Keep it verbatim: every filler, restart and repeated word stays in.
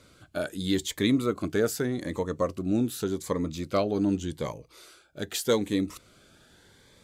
Uh, e estes crimes acontecem em qualquer parte do mundo, seja de forma digital ou não digital. A questão que é importante